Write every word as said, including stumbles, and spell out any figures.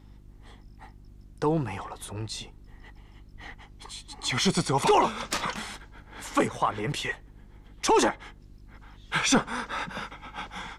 都没有了踪迹。请世子责罚。够了，废话连篇，出去。是。